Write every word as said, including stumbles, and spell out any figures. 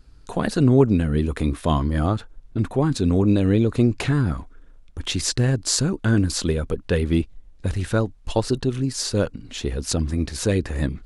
Quite an ordinary-looking farmyard, and quite an ordinary-looking cow, but she stared so earnestly up at Davy that he felt positively certain she had something to say to him.